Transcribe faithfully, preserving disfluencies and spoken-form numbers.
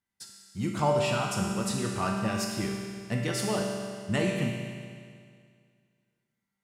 You call the shots on what's in your podcast queue. And guess what? Now you can